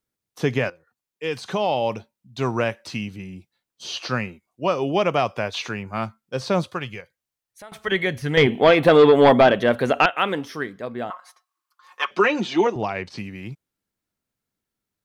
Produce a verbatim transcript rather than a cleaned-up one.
together. It's called DirecTV Stream. What what about that stream, huh? That sounds pretty good. Sounds pretty good to me. Why don't you tell me a little bit more about it, Jeff? Because I'm intrigued, I'll be honest. It brings your live T V